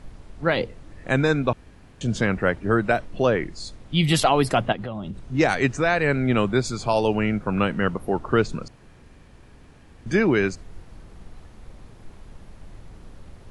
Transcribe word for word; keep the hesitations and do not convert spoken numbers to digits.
Right. And then the soundtrack, you heard, that plays. You've just always got that going. Yeah, it's that and, you know, This Is Halloween from Nightmare Before Christmas. Do is